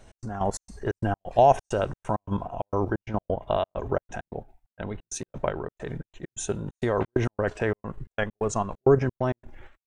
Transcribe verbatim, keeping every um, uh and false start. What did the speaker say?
now is now offset from our original uh, rectangle. And we can see that by rotating the cube. So see our original rectangle was on the origin plane.